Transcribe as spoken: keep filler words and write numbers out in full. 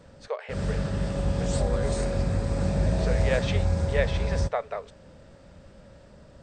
It's got hip ribbons all over it. So yeah, she yeah she's a standout.